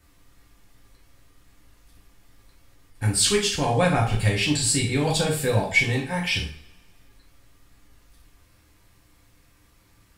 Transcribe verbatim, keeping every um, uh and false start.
And switch to our web application to see the autofill option in action.